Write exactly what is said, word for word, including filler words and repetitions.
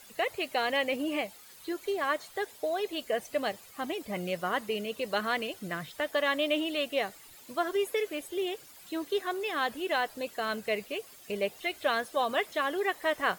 का ठिकाना नहीं है, क्योंकि आज तक कोई भी कस्टमर हमें धन्यवाद देने के बहाने नाश्ता कराने नहीं ले गया, वह भी सिर्फ इसलिए क्योंकि हमने आधी रात में काम करके इलेक्ट्रिक ट्रांसफार्मर चालू रखा था।